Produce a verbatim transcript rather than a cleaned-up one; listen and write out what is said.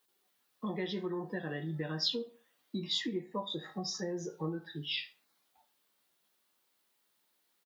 Engagé volontaire à la Libération, il suit les forces françaises en Autriche.